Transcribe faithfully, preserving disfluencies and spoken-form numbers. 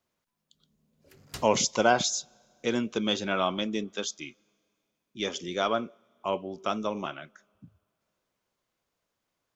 Els trasts eren també generalment d'intestí i es lligaven al voltant del mànec.